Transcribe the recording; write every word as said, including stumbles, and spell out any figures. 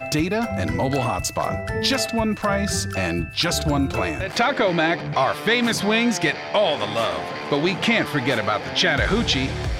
Data and mobile hotspot. Just one price and just one plan. At Taco Mac, our famous wings get all the love. But we can't forget about the Chattahoochee.